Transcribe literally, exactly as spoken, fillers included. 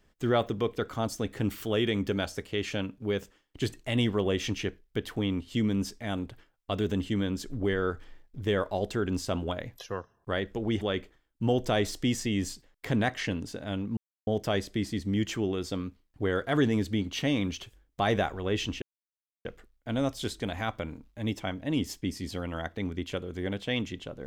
throughout the book, they're constantly conflating domestication with just any relationship between humans and other than humans where they're altered in some way. Sure. Right? But we like multi-species connections and multi-species mutualism where everything is being changed by that relationship. And that's just going to happen anytime any species are interacting with each other. They're going to change each other.